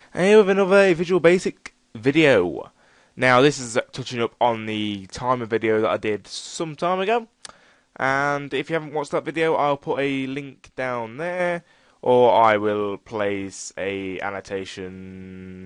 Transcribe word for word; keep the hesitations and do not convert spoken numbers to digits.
And here with another Visual Basic video. Now this is touching up on the timer video that I did some time ago. And if you haven't watched that video, I'll put a link down there, or I will place a annotation